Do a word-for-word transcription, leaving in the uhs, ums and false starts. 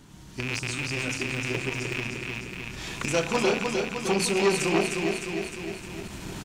Wir müssen zusehen, dass wir diese Effekte finden. Dieser Kunde funktioniert so,